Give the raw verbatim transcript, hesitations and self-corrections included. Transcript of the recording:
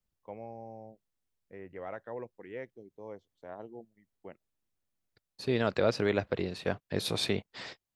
cómo eh, llevar a cabo los proyectos y todo eso. O sea, es algo muy bueno. Sí, no, te va a servir la experiencia, eso sí.